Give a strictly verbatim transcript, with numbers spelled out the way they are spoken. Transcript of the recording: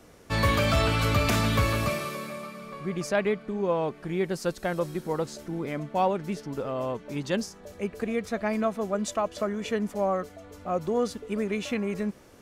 We decided to uh, create a such kind of the products to empower these uh, agents. It creates a kind of a one-stop solution for uh, those immigration agents